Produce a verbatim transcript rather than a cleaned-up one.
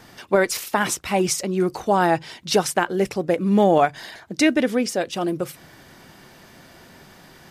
where it's fast-paced and you require just that little bit more. I do a bit of research on him before.